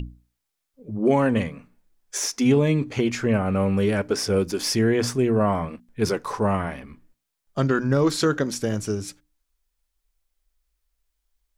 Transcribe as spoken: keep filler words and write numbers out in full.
Warning. Stealing Patreon-only episodes of Seriously Wrong is a crime. Under no circumstances